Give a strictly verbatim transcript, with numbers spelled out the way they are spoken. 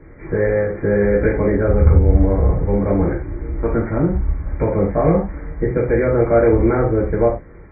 Se, se preconizează că vom, vom rămâne. Tot în sală? Tot în sală. Este o perioadă în care urmează ceva